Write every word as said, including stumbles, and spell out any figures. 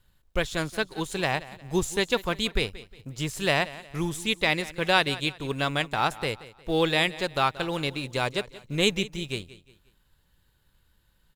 प्रशंसक उसलै गुस्से च फटी पे जिसलै रूसी टेनिस खडारी गी टूर्नामैंट आस्तै पोलैंड च दाखल होने दी इजाज़त नेईं दित्ती गेई।